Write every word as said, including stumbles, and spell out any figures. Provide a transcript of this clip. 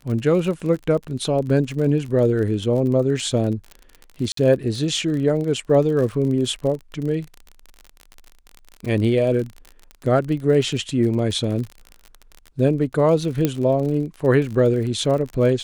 When Joseph looked up and saw Benjamin his brother, his own mother's son, he said, "Is this your youngest brother of whom you spoke to me?" And he added, "God be gracious to you, my son." Then because of his longing for his brother, he sought a place